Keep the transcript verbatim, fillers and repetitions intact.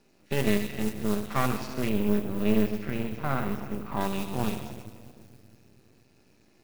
fitted into a front screen with the latest screen times and calling points.